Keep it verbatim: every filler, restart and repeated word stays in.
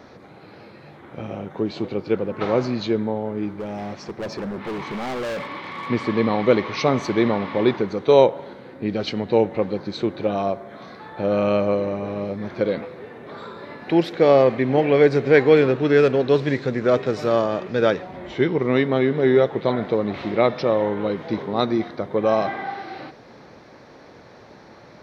koji sutra treba da prevaziđemo i da se plasiramo u polufinale. Mislim da imamo velike šanse, da imamo kvalitet za to i da ćemo to opravdati sutra na terenu. Turska bi mogla već za dve godine da bude jedan od ozbiljnih kandidata za medalje. Sigurno imaju, imaju jako talentovanih igrača, ovaj, tih mladih, tako da